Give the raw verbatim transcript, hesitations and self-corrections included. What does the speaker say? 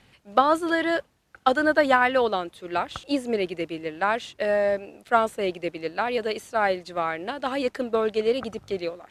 Bazıları Adana'da yerli olan türler İzmir'e gidebilirler, e, Fransa'ya gidebilirler ya da İsrail civarına daha yakın bölgelere gidip geliyorlar.